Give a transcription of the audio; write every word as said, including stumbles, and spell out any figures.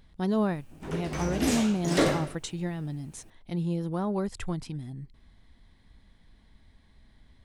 My lord, we have already one man to offer to your eminence, and he is well worth twenty men.